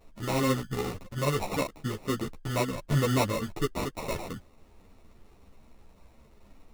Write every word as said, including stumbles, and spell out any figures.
Now let it go. Another shot. You'll figure another and another and quick succession.